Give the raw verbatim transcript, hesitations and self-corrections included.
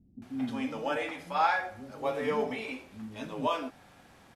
between the one eighty-five, what they owe me, and the one